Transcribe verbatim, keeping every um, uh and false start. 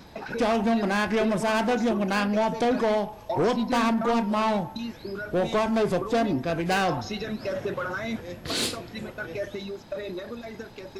cho trong na kia mà xa tới trong na ngọt tới cô hốt tam con mau của con nơi phục chân cả bị đau